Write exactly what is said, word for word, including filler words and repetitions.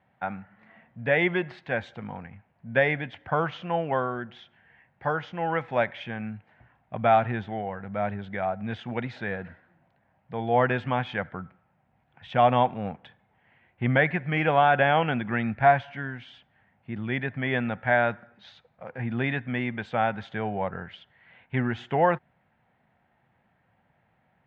Um, David's testimony, David's personal words, personal reflection about his Lord, about his God. And this is what he said: "The Lord is my shepherd, I shall not want. He maketh me to lie down in the green pastures. He leadeth me in the paths, uh, He leadeth me beside the still waters. He restoreth